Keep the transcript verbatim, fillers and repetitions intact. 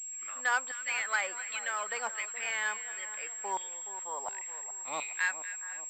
No, I'm just saying, like, you know, they gonna say Pam and if they full, full life. Mm. I,